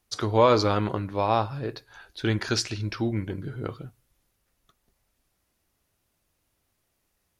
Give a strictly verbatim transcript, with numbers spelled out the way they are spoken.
Gehorsam und Wahrheit zu den christlichen Tugenden gehöre.